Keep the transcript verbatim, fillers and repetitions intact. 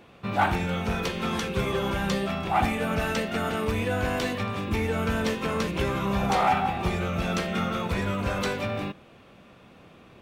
We don't have it, no, we don't have it. We don't have it, no, no, we don't have it. We don't have it, no, we don't have it. We don't have it, no, no, we don't have it.